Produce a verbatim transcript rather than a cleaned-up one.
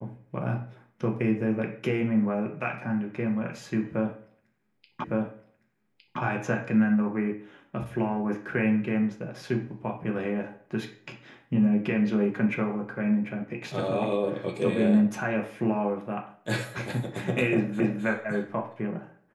where there'll be the like gaming where that kind of game where it's super, super high tech, and then there'll be a floor with crane games that are super popular here. Just you know, games where you control the crane and try and pick stuff up. Oh, There'll okay, be an yeah. entire floor of that. It is very popular.